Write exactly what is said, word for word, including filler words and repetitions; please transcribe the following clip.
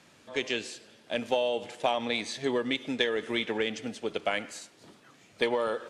Mortgages involved families who were meeting their agreed arrangements with the banks. They were